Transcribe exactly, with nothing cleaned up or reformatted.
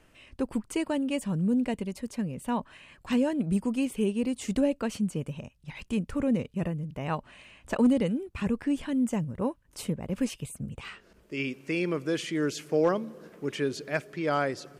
또 국제관계 전문가들을 초청해서 과연 미국이 세계를 주도할 것인지에 대해 열띤 토론을 열었는데요. 자, 오늘은 바로 그 현장으로 출발해 보시겠습니다. The theme of this year's forum, which is 에프피아이's